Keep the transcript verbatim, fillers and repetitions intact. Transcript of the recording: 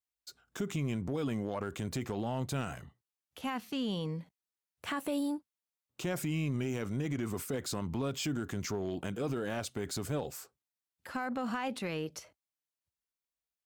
Cooking in boiling water can take a long time. Caffeine. 咖啡因 Caffeine may have negative effects on blood sugar control and other aspects of health. Carbohydrate.